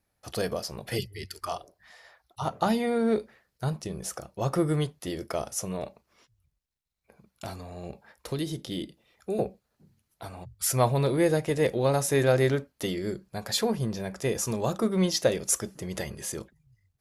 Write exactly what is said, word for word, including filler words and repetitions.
例えばそのペイペイとか、あ、ああいう、なんていうんですか、枠組みっていうか、その、あの、取引を、あの、スマホの上だけで終わらせられるっていう、なんか商品じゃなくて、その枠組み自体を作ってみたいんですよ。